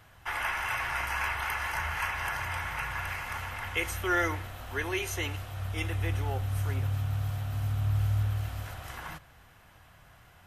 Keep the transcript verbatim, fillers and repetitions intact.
It's through releasing individual freedom.